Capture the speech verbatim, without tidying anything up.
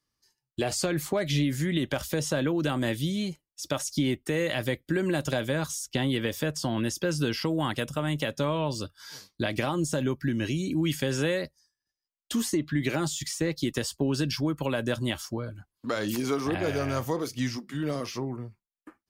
La seule fois que j'ai vu les Parfaits Salauds dans ma vie, c'est parce qu'il était avec Plume Latraverse quand il avait fait son espèce de show en quatre-vingt-quatorze, La Grande Saloplumerie, où il faisait tous ses plus grands succès qui étaient supposés de jouer pour la dernière fois. Là. Ben, il les a joués euh... pour la dernière fois parce qu'il joue plus là en show. Là.